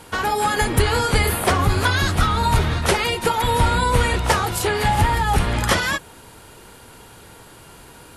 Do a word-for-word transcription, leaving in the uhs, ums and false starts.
I don't wanna do this on my own. Can't go on without your love.